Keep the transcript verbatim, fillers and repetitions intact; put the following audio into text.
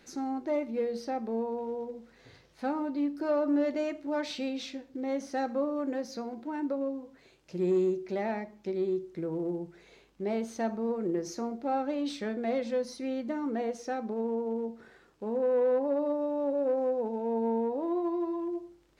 Sont des vieux sabots, fendus comme des pois chiches, mes sabots ne sont point beaux. Clic, clac, clic, clou. Mes sabots ne sont pas riches, mais je suis dans mes sabots. Oh, oh, oh, oh.